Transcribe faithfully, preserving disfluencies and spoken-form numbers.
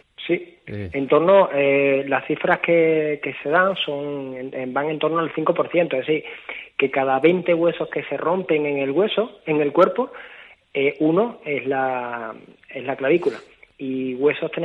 Sí, eh. en torno, eh, las cifras que, que se dan son en, en, van en torno al cinco por ciento, es decir, que cada veinte huesos que se rompen en el hueso, en el cuerpo, eh, uno es la, es la clavícula. Y huesos tenemos